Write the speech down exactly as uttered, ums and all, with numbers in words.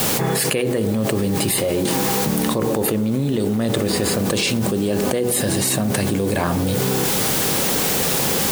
Scheda ignoto ventisei, corpo femminile un metro e sessantacinque di altezza, sessanta chilogrammi.